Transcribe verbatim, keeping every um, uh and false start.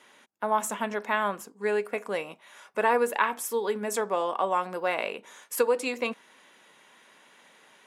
I lost one hundred pounds really quickly, but I was absolutely miserable along the way. So what do you think?